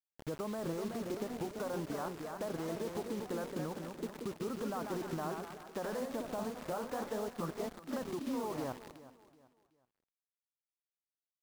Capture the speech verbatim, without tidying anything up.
ਜਦੋਂ ਮੈਂ ਰੇਲ ਦੀ ticket book ਕਰਨ ਗਿਆ ਤਾਂ ਰੇਲਵੇ ਬੁਕਿੰਗ ਕਲਰਕ ਨੂੰ ਇੱਕ ਬਜ਼ੁਰਗ ਨਾਗਰਿਕ ਨਾਲ ਕਰੜੇ ਸ਼ਬਦਾਂ ਵਿੱਚ ਗੱਲ ਕਰਦੇ ਹੋਏ ਸੁਣ ਕੇ ਮੈਂ ਦੁਖੀ ਹੋ ਗਿਆ।